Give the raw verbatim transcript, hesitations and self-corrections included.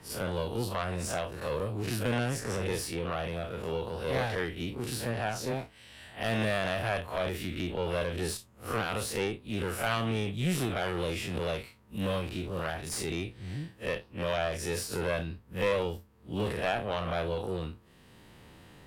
and locals buying in South Dakota, which has been nice because I get to see them riding up at the local hill at Terry Peak, which is fantastic. Yeah. And then I've had quite a few people that have just from out of state either found me, usually by relation to like knowing people in Rapid City mm-hmm. that know I exist, so then they'll look at that, want to buy local, and